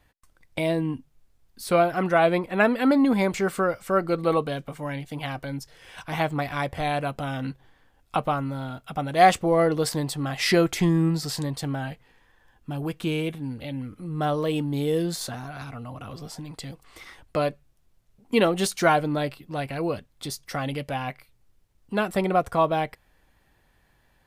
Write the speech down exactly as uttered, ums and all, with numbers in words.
And so I'm driving, and I'm I'm in New Hampshire for for a good little bit before anything happens. I have my iPad up on up on the up on the dashboard, listening to my show tunes, listening to my my Wicked and, and my Les Mis. I, I don't know what I was listening to, but you know, just driving like like I would, just trying to get back, not thinking about the callback.